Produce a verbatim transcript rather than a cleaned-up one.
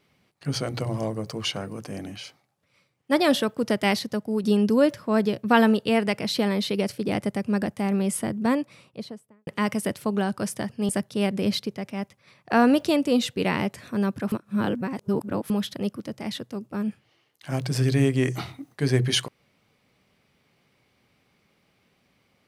Köszöntöm a hallgatóságot én is. Nagyon sok kutatásotok úgy indult, hogy valami érdekes jelenséget figyeltetek meg a természetben, és aztán elkezdett foglalkoztatni ez a kérdés titeket. Miként inspirált a naprahalványzókról mostani kutatásotokban? Hát ez egy régi középiskolai